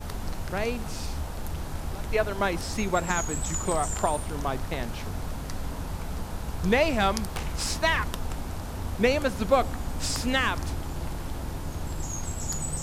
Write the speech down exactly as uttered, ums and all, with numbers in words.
right? Let the other mice see what happens. You crawl through my pantry. Nahum, snap. Nahum is the book, snapped